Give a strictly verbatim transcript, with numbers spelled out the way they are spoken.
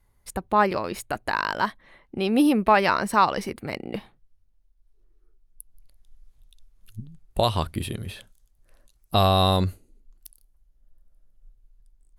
sitä pajoista täällä, niin mihin pajaan sä olisit mennyt? Paha kysymys. Uh,